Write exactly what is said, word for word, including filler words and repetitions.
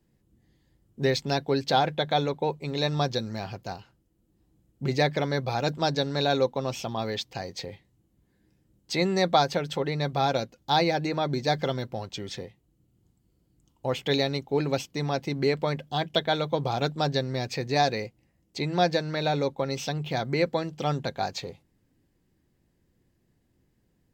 દેશના કુલ ચાર ટકા લોકો ઇંગ્લેન્ડમાં જન્મ્યા હતા. બીજા ક્રમે ભારતમાં જન્મેલા લોકોનો સમાવેશ થાય છે. ચીનને પાછળ છોડીને ભારત આ યાદીમાં બીજા ક્રમે પહોંચ્યું છે. ઓસ્ટ્રેલિયાની કુલ વસ્તીમાંથી બે પોઈન્ટ આઠ ટકા લોકો ભારતમાં જન્મ્યા છે, જ્યારે ચીનમાં જન્મેલા લોકોની સંખ્યા બે પોઈન્ટ ત્રણ ટકા છે.